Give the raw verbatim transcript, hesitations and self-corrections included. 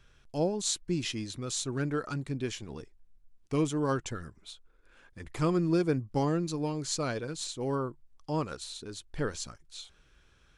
All species must surrender unconditionally. Those are our terms, and come and live in barns alongside us or on us as parasites.